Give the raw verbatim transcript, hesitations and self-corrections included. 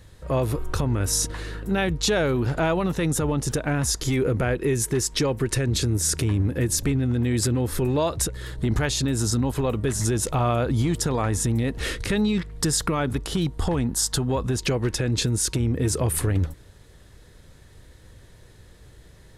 of Commerce. Now, Joe, uh, one of the things I wanted to ask you about is this job retention scheme. It's been in the news an awful lot. The impression is there's an awful lot of businesses are utilising it. Can you describe the key points to what this job retention scheme is offering?